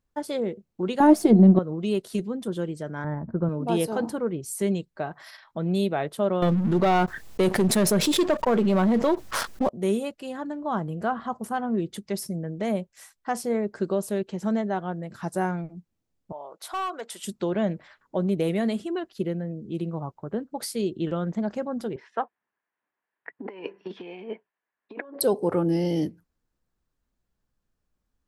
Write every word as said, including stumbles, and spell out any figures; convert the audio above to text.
사실 우리가 할 수 있는 건 우리의 기분 조절이잖아. 그건 우리의 맞아. 컨트롤이 있으니까. 언니 말처럼 누가 내 근처에서 히히덕거리기만 해도 어, 내 얘기하는 거 아닌가 하고 사람이 위축될 수 있는데 사실 그것을 개선해 나가는 가장 어, 처음에 주춧돌은 언니 내면의 힘을 기르는 일인 것 같거든. 혹시 이런 생각 해본 적 있어? 근데 이게 이론적으로는